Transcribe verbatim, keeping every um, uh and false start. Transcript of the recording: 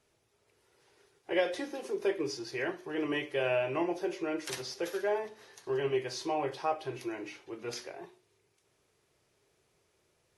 I got two different thicknesses here. We're going to make a normal tension wrench with this thicker guy, and we're going to make a smaller top tension wrench with this guy.